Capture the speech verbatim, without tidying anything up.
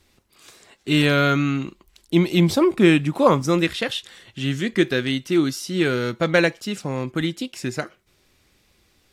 Et euh, il, il me semble que du coup, en faisant des recherches, j'ai vu que tu avais été aussi euh, pas mal actif en politique, c'est ça ?